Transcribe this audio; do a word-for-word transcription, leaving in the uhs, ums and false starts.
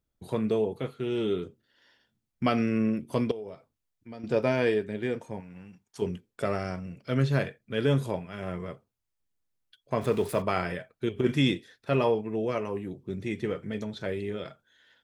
คอนโดก็คือมันคอนโดอ่ะมันจะได้ในเรื่องของส่วนกลางเอ้ยไม่ใช่ในเรื่องของอ่าแบบความสะดวกสบายอ่ะคือพื้นที่ถ้าเรารู้ว่าเราอยู่พื้นที่ที่แบบไม่ต้องใช้เยอะอะ